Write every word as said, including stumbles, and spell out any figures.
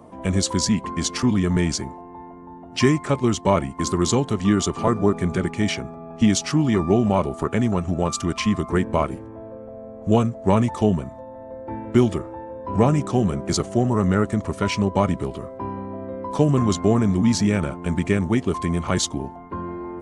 and his physique is truly amazing. Jay Cutler's body is the result of years of hard work and dedication. He is truly a role model for anyone who wants to achieve a great body. one. Ronnie Coleman. Builder. Ronnie Coleman is a former American professional bodybuilder. Coleman was born in Louisiana and began weightlifting in high school.